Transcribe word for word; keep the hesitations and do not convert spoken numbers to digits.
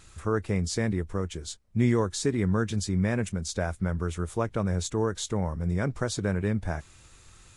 Hurricane Sandy approaches, New York City emergency management staff members reflect on the historic storm and the unprecedented impact.